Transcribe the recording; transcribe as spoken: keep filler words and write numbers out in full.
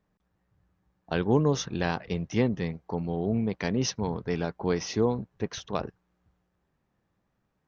Algunos la entienden como un mecanismo de la cohesión textual.